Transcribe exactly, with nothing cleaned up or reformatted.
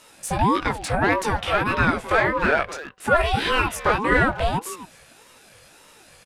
City of Toronto, Canada found it. forty hertz binaural beats.